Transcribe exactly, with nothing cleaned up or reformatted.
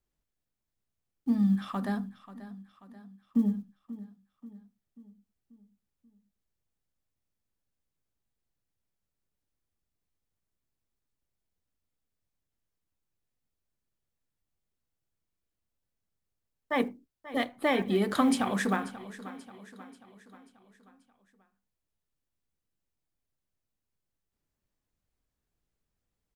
嗯，好的，好的，好的，嗯嗯嗯嗯嗯嗯。再再再别康桥是吧？